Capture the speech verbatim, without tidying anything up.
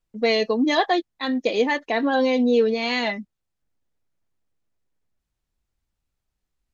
về cũng nhớ tới anh chị hết, cảm ơn em nhiều nha.